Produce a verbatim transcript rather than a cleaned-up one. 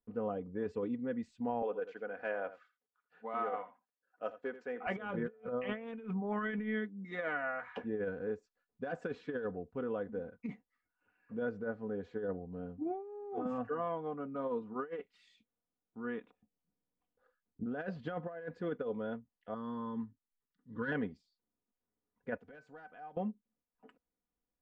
something like this, or even maybe smaller that you're gonna have. Wow. You know, a fifteen percent I got beer tub. And there's more in here. Yeah. Yeah, it's that's a shareable. Put it like that. That's definitely a shareable, man. Woo, uh, strong on the nose, rich, rich. Let's jump right into it, though, man. Um, Grammys got the best rap album,